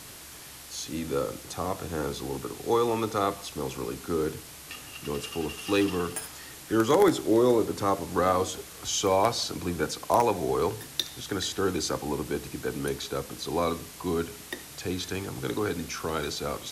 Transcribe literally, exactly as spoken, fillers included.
See the top, it has a little bit of oil on the top. It smells really good. You know, it's full of flavor. There's always oil at the top of Rao's sauce. I believe that's olive oil. I'm just going to stir this up a little bit to get that mixed up. It's a lot of good tasting. I'm going to go ahead and try this out.